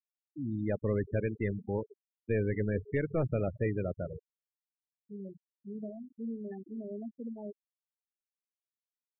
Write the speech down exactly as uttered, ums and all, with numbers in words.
y aprovechar el tiempo desde que me despierto hasta las seis de la tarde. Sí, mira, una, una buena forma de